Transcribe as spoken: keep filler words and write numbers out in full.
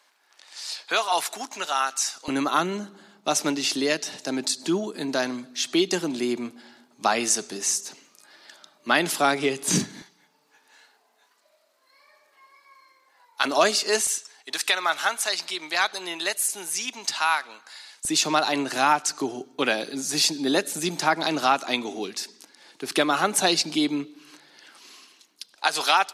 Höre auf guten Rat und nimm an, was man dich lehrt, damit du in deinem späteren Leben weise bist. Meine Frage jetzt an euch ist, ihr dürft gerne mal ein Handzeichen geben, wer hat in den letzten sieben Tagen sich schon mal einen Rat geholt oder sich in den letzten sieben Tagen einen Rat eingeholt? Ihr dürft gerne mal Handzeichen geben. Also Rat